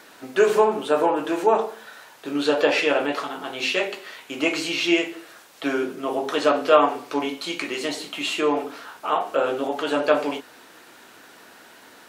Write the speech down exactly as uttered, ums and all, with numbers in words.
Nous devons, nous avons le devoir de nous attacher à la mettre en, en échec et d'exiger de nos représentants politiques, des institutions, euh, nos représentants politiques,